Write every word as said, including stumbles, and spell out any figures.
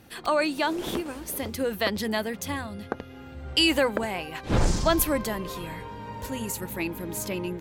or a young hero sent to avenge another town. Either way, once we're done here, please refrain from staining